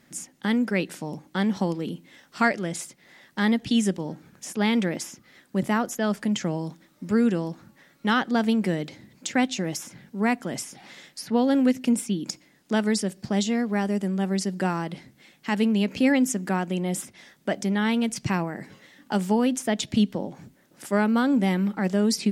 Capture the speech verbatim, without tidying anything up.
ungrateful, unholy, heartless, unappeasable, slanderous, without self-control, brutal, not loving good, treacherous, reckless, swollen with conceit, lovers of pleasure rather than lovers of God, having the appearance of godliness, but denying its power. Avoid such people, for among them are those who